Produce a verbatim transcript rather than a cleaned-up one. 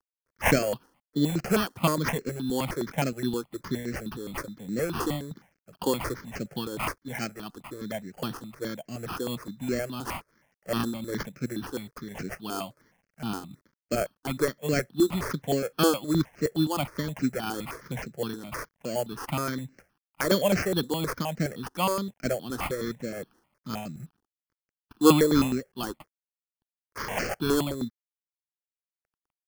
So you can't promise it anymore, so you kind of rework the tiers into some donation. Of course, if you support us, you have the opportunity to have your questions read on the show, so D M us. And then there's the producer tiers as well. Um, but again, like, we just support, uh, we, we want to thank you guys for supporting us for all this time. I don't want to say that bonus content is gone. I don't want to say that, um, we're really, like, scaling